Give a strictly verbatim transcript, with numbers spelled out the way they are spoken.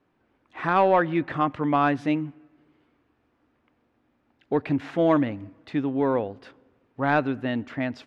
How are you compromising or conforming to the world rather than transforming?